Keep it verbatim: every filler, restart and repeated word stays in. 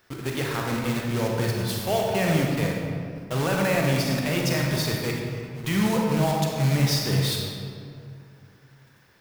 that you're having in your business. four p m U K, eleven a m Eastern, eight a m Pacific. Do not miss this.